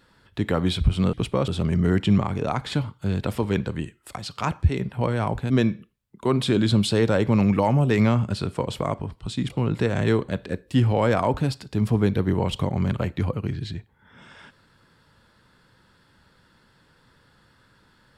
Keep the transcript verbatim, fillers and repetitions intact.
Det gør vi så på sådan noget på spørgsmål som emerging market aktier. Der forventer vi faktisk ret pænt høje afkast. Men grunden til, at jeg ligesom sagde, at der ikke var nogen lommer længere, altså for at svare på præcis målet, det er jo, at, at de høje afkast, dem forventer vi også kommer med en rigtig høj risici.